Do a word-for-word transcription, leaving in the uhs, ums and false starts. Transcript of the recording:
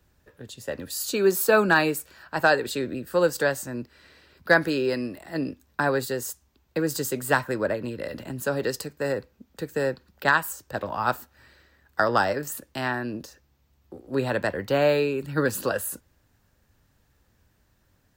what she said. It was, she was so nice. I thought that she would be full of stress and grumpy, and, and I was just, it was just exactly what I needed. And so I just took the, took the gas pedal off our lives, and we had a better day. There was less